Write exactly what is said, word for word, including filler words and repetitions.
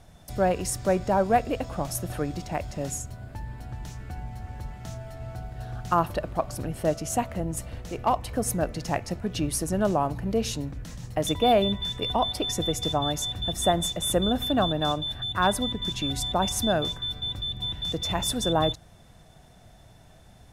Spray is sprayed directly across the three detectors. After approximately thirty seconds, the optical smoke detector produces an alarm condition, as again, the optics of this device have sensed a similar phenomenon as would be produced by smoke. The test was allowed